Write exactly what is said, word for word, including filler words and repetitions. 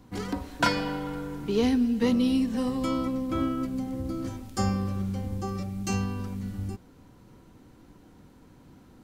Bienvenido.